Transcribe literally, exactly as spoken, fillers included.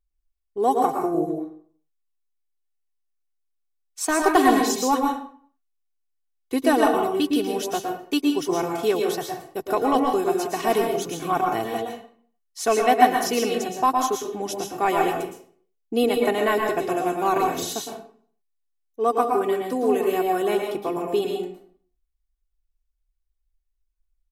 Lokakuu. Saako tähän istua? Tytöllä oli pikimustat, tikkusuorat hiukset, jotka ulottuivat sitä hädintuskin harteille. Se oli vetänyt silmiinsä paksut mustat kajait, niin että ne näyttivät olevan varjossa. Lokakuinen tuuli riepoi lenkkipolun piniin.